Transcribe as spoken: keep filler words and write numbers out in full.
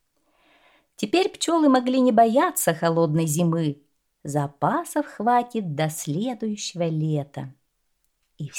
Теперь пчелы могли не бояться холодной зимы. Запасов хватит до следующего лета. И